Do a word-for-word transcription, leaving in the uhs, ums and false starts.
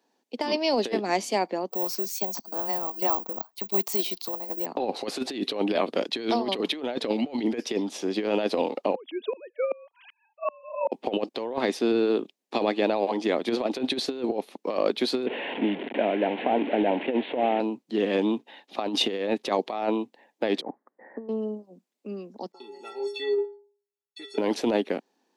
意大利面我觉得马来西亚比较多是现成的那种料，对吧？就不会自己去做那个料。哦，我是自己做料的，就是、哦、我就那种莫名的坚持，就是那种哦，我就做那个哦 pomodoro 还是 parmigiana 忘记了，就是反正就是我呃就是你呃两番呃两片蒜盐番茄搅拌那一种。嗯嗯，我然后就就只能吃那个。